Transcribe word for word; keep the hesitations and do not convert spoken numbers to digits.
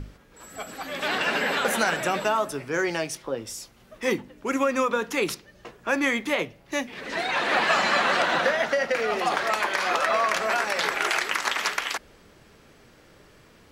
It's not a dump out, it's a very nice place. Hey, what do I know about taste? I married Peg. Hey! All right. All right.